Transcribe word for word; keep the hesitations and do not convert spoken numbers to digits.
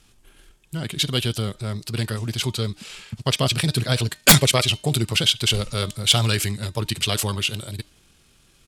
Ja, ik, ik zit een beetje te, uh, te bedenken hoe dit is goed. Uh, participatie begint natuurlijk eigenlijk... participatie is een continu proces tussen uh, uh, samenleving, uh, politieke besluitvormers en... en